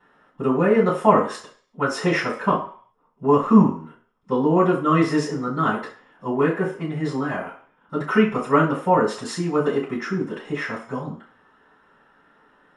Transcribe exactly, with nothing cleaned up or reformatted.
But away in the forest, whence Hish hath come, Wahoon, the lord of noises in the night, awaketh in his lair, and creepeth round the forest to see whether it be true that Hish hath gone.